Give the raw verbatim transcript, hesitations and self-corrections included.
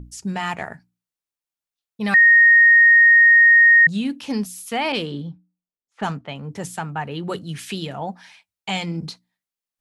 matter. You know, you can say something to somebody, what you feel, and